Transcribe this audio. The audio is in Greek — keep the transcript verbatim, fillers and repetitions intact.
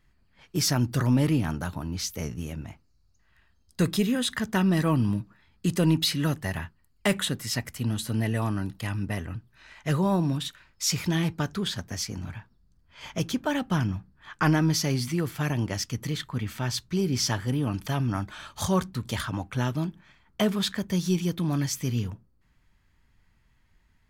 Ήσαν τρομεροί ανταγωνιστέ διεμέ. Το κυρίως κατά μερών μου ήταν υψηλότερα, έξω της ακτίνος των ελαιώνων και αμπέλων. Εγώ όμως συχνά επατούσα τα σύνορα. Εκεί παραπάνω, ανάμεσα εις δύο φάραγγας και τρεις κορυφάς πλήρης αγρίων θάμνων, χόρτου και χαμοκλάδων, έβοσκα τα γίδια του μοναστηρίου.